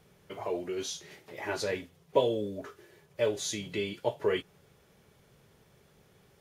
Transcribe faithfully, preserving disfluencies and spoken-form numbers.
holders. It has a bold L C D operating